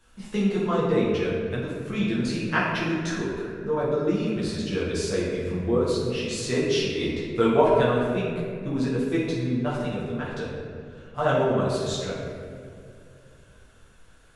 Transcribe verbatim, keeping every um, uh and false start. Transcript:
Think of my danger and the freedoms he actually took, though I believe Missus Jervis saved me from worse than she said she did, though what can I think, who was in a fit to do nothing of the matter? I am almost astray.